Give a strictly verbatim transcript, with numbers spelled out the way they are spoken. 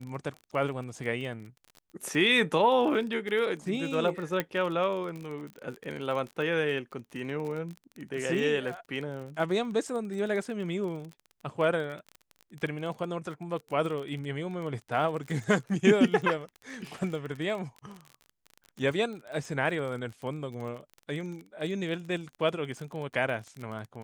Mortal cuatro cuando se caían. Sí, todo, weón, yo creo. Sí. De todas las personas que he hablado cuando, en la pantalla del continuo, weón, y te caía sí, de la espina, weón. Habían veces donde iba a la casa de mi amigo a jugar y terminaba jugando Mortal Kombat cuatro y mi amigo me molestaba porque me daba miedo la, cuando perdíamos. Y habían escenarios en el fondo, como hay un hay un nivel del cuatro que son como caras nomás, como